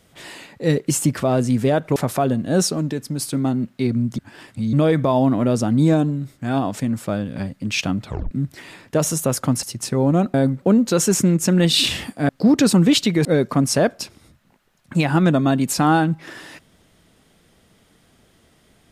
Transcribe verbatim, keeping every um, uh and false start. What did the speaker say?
äh, ist die quasi wertlos verfallen ist und jetzt müsste man eben die neu bauen oder sanieren, ja, auf jeden Fall äh, instand halten. Das ist das Konstitutionen äh, und das ist ein ziemlich äh, gutes und wichtiges äh, Konzept. Hier haben wir dann mal die Zahlen.